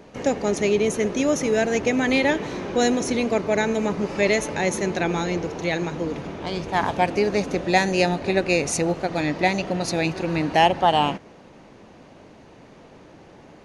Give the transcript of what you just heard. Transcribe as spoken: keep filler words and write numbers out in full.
Esto es conseguir incentivos y ver de qué manera podemos ir incorporando más mujeres a ese entramado industrial más duro. Ahí está. A partir de este plan, digamos, ¿qué es lo que se busca con el plan y cómo se va a instrumentar para